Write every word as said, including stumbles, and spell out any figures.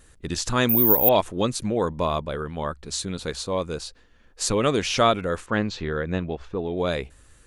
"It is time we were off once more, Bob," I remarked as soon as I saw this. "So another shot at our friends here, and then we'll fill away."